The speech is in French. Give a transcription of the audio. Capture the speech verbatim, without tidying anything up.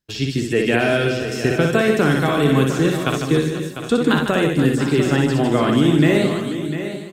qui se dégage. C'est peut-être encore les motifs parce que toute ma tête me dit que les Saints vont gagner, mais